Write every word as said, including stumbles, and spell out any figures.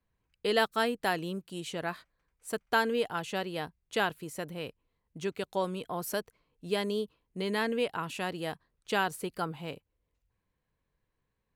علاقائی تعلیم کی شرح ستانوے اعشاریہ چار فیصد ہے جو کہ قومی اوسط یعنی ننانوے اعشاریہ چار سے کم ہے۔